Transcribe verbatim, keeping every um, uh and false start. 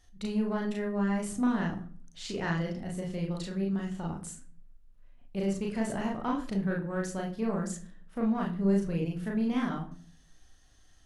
Do you wonder why I smile? She added, as if able to read my thoughts. It is because I have often heard words like yours from one who is waiting for me now.